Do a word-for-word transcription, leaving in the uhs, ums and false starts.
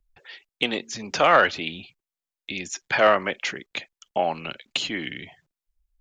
in its entirety is parametric on Q.